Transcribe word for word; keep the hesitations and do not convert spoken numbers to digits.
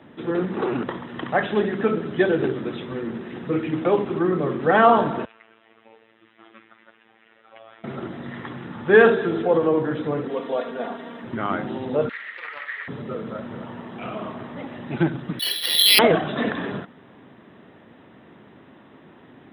room. Actually, you couldn't get it into this room, but if you built the room around it, this is what an ogre is going to look like now. Nice. Let's put it back now.